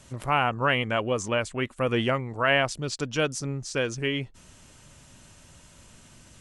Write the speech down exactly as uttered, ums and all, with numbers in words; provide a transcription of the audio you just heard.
Fine rain that was last week for the young grass, Mister Judson, says he.